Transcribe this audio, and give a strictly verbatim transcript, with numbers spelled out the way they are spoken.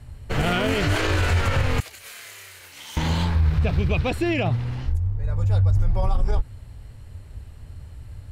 Ça peut pas passer là. Mais la voiture elle passe même pas en largeur.